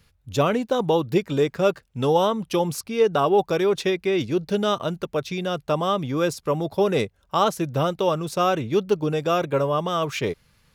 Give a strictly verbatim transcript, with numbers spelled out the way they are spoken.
જાણીતા બૌદ્ધિક લેખક નોઆમ ચોમ્સ્કીએ દાવો કર્યો છે કે યુદ્ધના અંત પછીના તમામ યુએસ પ્રમુખોને આ સિદ્ધાંતો અનુસાર યુદ્ધ ગુનેગાર ગણવામાં આવશે.